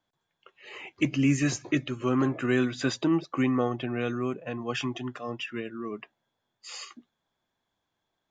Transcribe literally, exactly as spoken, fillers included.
It leases it to Vermont Rail Systems, Green Mountain Railroad, and Washington County Railroad.